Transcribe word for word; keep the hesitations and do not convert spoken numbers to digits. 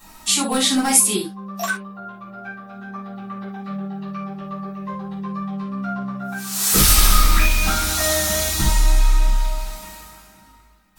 Еще больше новостей.